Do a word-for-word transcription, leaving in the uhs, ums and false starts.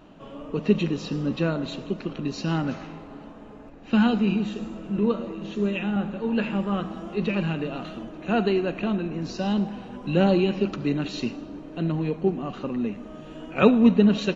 وتجلس في المجالس وتطلق لسانك، فهذه سويعات أو لحظات اجعلها لآخرتك. هذا إذا كان الإنسان لا يثق بنفسه أنه يقوم آخر الليل. عود نفسك